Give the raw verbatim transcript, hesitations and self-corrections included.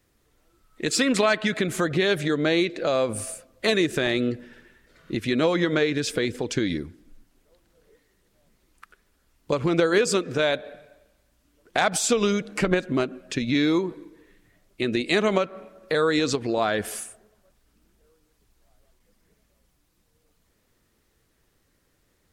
It seems like you can forgive your mate of anything if you know your mate is faithful to you. But when there isn't that absolute commitment to you in the intimate areas of life,